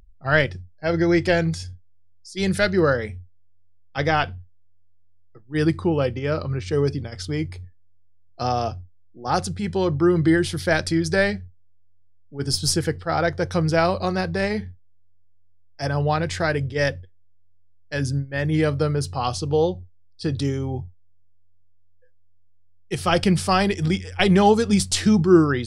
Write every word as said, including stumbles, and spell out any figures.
All right. Have a good weekend. See you in February. I got a really cool idea I'm going to share with you next week. Uh, lots of people are brewing beers for Fat Tuesday with a specific product that comes out on that day. And I want to try to get as many of them as possible to do. If I can find, at least, I know of at least two breweries